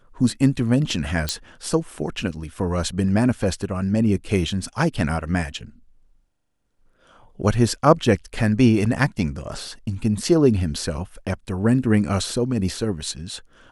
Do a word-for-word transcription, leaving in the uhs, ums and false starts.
whose intervention has, so fortunately for us, been manifested on many occasions, I cannot imagine. What his object can be in acting thus, in concealing himself after rendering us so many services,